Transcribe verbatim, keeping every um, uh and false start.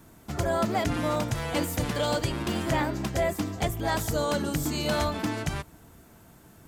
Problemón, el centro de inmigrantes es la solución.